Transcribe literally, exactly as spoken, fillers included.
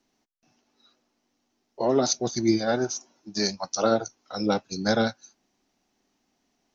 O las posibilidades de encontrar a la primera